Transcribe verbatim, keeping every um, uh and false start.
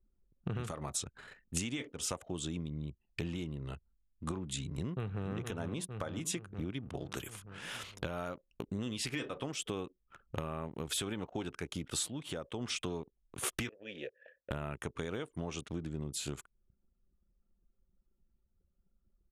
uh-huh. информация. Директор совхоза имени Ленина Грудинин, uh-huh. экономист, политик uh-huh. Юрий Болдырев. Uh-huh. Ну, не секрет о том, что все время ходят какие-то слухи о том, что впервые ка пэ эр эф может выдвинуть в